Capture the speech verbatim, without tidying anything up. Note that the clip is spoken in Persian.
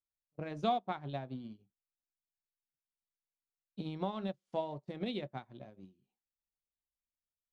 رضا پهلوی، ایمان فاطمه پهلوی.